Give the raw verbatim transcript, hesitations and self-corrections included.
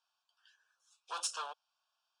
What's the